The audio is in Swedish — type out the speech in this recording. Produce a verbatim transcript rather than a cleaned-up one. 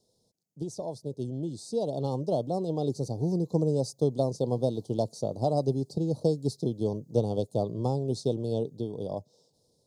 Vissa avsnitt är ju mysigare än andra. Ibland är man liksom så här, oh, nu kommer en gäst, och ibland så är man väldigt relaxad. Här hade vi ju tre skägg i studion den här veckan. Magnus Hjelmér, du och jag.